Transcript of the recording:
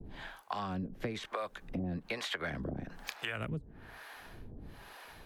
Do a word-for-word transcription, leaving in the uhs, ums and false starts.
on Facebook and Instagram, Brian. Yeah, that was